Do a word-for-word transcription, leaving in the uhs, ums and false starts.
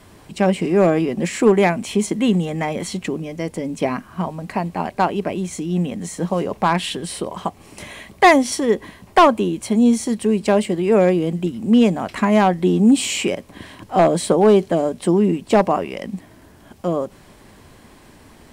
教学幼儿园的数量其实历年来也是逐年在增加。好，我们看到到一百一十一年的时候有八十所。好，但是到底沉浸式族语教学的幼儿园里面呢、哦，它要遴选呃所谓的族语教保员，呃。